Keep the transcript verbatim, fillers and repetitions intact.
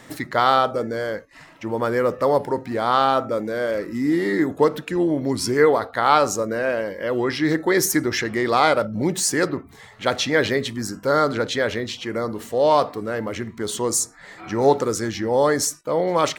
qualificada, né? De uma maneira tão apropriada, né? E o quanto que o museu, a casa, né, é hoje reconhecido. Eu cheguei lá, era muito cedo, já tinha gente visitando, já tinha gente tirando foto, né? Imagino pessoas de outras regiões. Então, acho